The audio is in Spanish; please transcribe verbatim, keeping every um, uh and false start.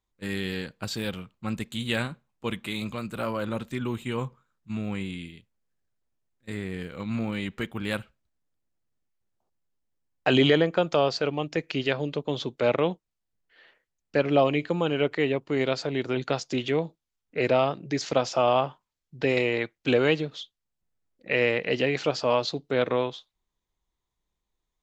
eh, hacer mantequilla porque encontraba el artilugio muy, eh, muy peculiar. A Lilia le encantaba hacer mantequilla junto con su perro, pero la única manera que ella pudiera salir del castillo era disfrazada de plebeyos. Eh, ella disfrazaba a sus perros